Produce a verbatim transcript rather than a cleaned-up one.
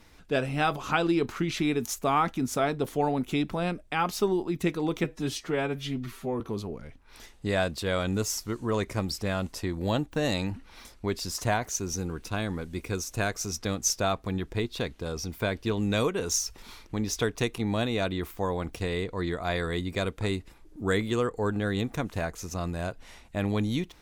that have highly appreciated stock inside the four oh one k plan, absolutely take a look at this strategy before it goes away. Yeah, Joe, and this really comes down to one thing, which is taxes in retirement, because taxes don't stop when your paycheck does. In fact, you'll notice when you start taking money out of your four oh one k or your I R A, you got to pay regular, ordinary income taxes on that. And when you